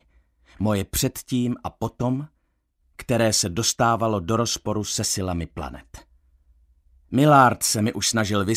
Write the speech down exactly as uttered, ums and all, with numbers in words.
Moje předtím a potom, které se dostávalo do rozporu se silami planet. Millard se mi už snažil vysvětlit,